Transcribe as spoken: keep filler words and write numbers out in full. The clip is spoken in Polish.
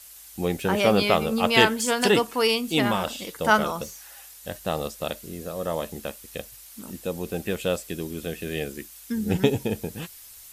moim przemyślanym A ja nie, planem. nie A miałam ty zielonego stryk, pojęcia i masz jak tą Thanos. Kartę. Jak Thanos, tak. I zaorałaś mi taktykę. No. I to był ten pierwszy raz, kiedy ugryzłem się w język. Mm-hmm.